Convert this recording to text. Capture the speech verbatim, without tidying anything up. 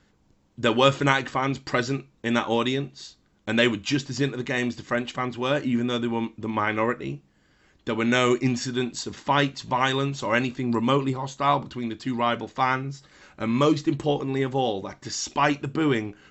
there were Fnatic fans present in that audience, and they were just as into the game as the French fans were, even though they were the minority. There were no incidents of fights, violence, or anything remotely hostile between the two rival fans. And most importantly of all, that despite the booing,